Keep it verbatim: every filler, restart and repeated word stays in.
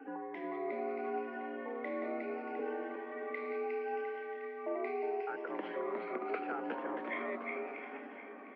I come chop chop.